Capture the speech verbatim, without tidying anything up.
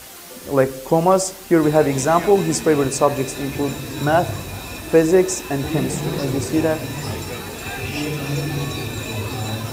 like commas. Here we have example. His favorite subjects include math, physics, and chemistry. Like you see that?